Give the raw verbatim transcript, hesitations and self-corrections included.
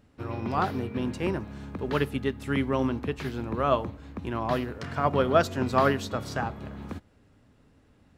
their own lot and they'd maintain them. But what if you did three Roman pictures in a row? You know, all your cowboy westerns, all your stuff sat there.